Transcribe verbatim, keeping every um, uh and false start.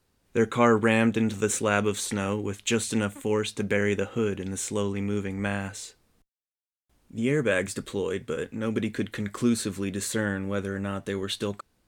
Their car rammed into the slab of snow with just enough force to bury the hood in the slowly moving mass. The airbags deployed, but nobody could conclusively discern whether or not they were still